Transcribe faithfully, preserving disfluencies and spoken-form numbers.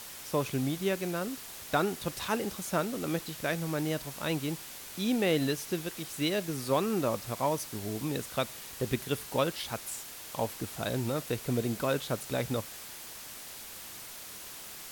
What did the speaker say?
Social Media genannt. Dann total interessant, und da möchte ich gleich nochmal näher drauf eingehen, E-Mail-Liste wirklich sehr gesondert herausgehoben. Mir ist gerade der Begriff Goldschatz aufgefallen. Ne? Vielleicht können wir den Goldschatz gleich noch